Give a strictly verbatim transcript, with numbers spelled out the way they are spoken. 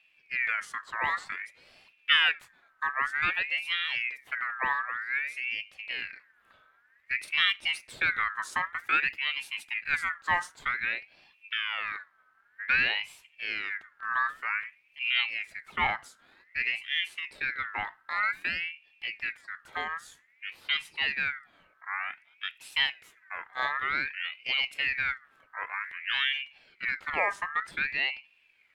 illusions roses, and I was never designed for the role of using it to do. It's not just trigger, the sympathetic nervous system isn't just trigger. No. This is Rafa, now with the thoughts. It is also triggered by anything that gets the pulse, the frustrated, or upset, or angry, or irritated, or annoyed. It can also be triggered